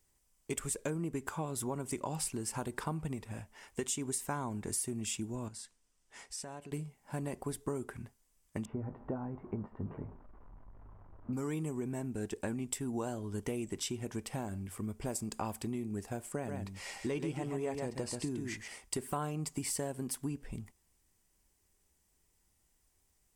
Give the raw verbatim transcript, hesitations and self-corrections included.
It was only because one of the ostlers had accompanied her that she was found as soon as she was. Sadly, her neck was broken, and she had died instantly. Marina remembered only too well the day that she had returned from a pleasant afternoon with her friend, friend Lady, Lady Henrietta, Henrietta d'Astouges, to find the servants weeping.